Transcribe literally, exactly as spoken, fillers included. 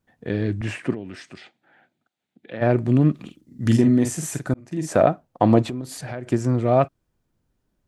e, düstur oluştur. Eğer bunun bilinmesi sıkıntıysa, amacımız herkesin rahat